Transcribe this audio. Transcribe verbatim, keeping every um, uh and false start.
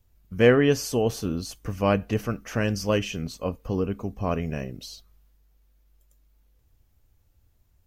Various sources provide different translations of political party names.